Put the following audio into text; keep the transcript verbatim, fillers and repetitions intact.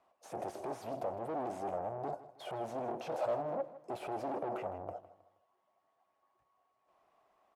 Cette espèce vit en Nouvelle-Zélande, sur les îles Chatham et sur les îles Auckland.